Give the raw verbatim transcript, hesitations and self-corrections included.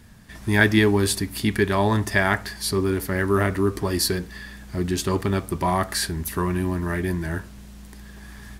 The idea was to keep it all intact so that if I ever had to replace it, I would just open up the box and throw a new one right in there.